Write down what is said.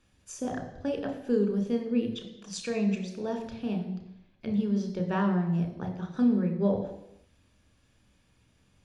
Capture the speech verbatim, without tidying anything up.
set a plate of food within reach of the stranger's left hand, and he was devouring it like a hungry wolf.